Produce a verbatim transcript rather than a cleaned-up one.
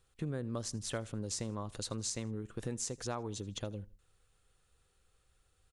Two men mustn't start from the same office on the same route within six hours of each other.